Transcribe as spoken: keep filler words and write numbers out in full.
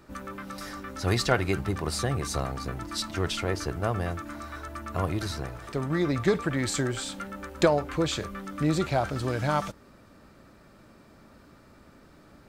So he started getting people to sing his songs, and George Strait said, no, man, I want you to sing. The really good producers don't push it. Music happens when it happens.